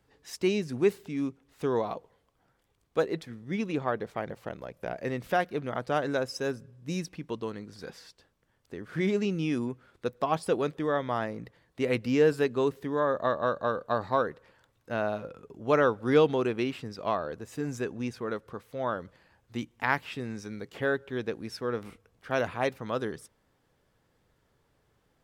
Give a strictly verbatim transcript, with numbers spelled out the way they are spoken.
stays with you throughout. But it's really hard to find a friend like that. And in fact, Ibn Ata'illah says these people don't exist. They really knew the thoughts that went through our mind, the ideas that go through our, our, our, our, our heart, uh, what our real motivations are, the sins that we sort of perform, the actions and the character that we sort of try to hide from others.